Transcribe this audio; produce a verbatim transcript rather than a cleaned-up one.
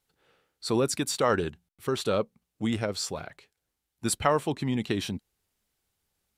So let's get started. First up, we have Slack. This powerful communication